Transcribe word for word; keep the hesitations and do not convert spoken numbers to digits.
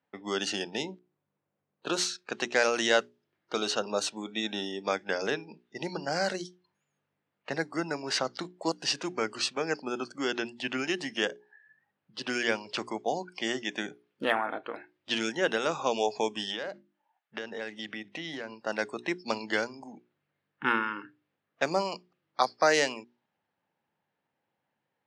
gue di sini. Terus ketika lihat tulisan Mas Budi di Magdalene, ini menarik karena gue nemu satu quote di situ bagus banget menurut gue, dan judulnya juga judul yang cukup oke okay, gitu. Yang mana tuh? Judulnya adalah homofobia dan L G B T yang tanda kutip mengganggu. Hmm. Emang apa yang